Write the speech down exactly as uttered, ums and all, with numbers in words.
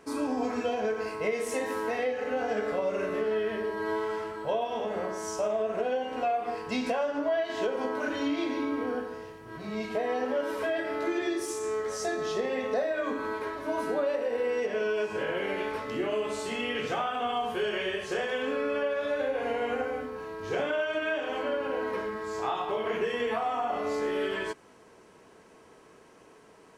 Et ses fers cordés, on s'arrête là, dites-moi, je vous prie, et qu'elle me fait plus ce que j'étais, vous voyez. Et aussi j'en en ferai celle, j'aime s'accorder à